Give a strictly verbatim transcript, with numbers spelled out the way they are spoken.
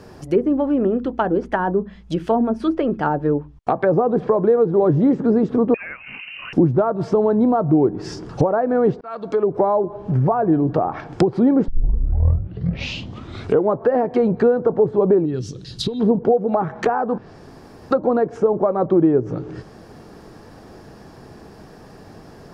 desenvolvimento para o Estado de forma sustentável. Apesar dos problemas logísticos e estruturais, os dados são animadores. Roraima é um estado pelo qual vale lutar. Possuímos... É uma terra que encanta por sua beleza. Somos um povo marcado pela conexão com a natureza.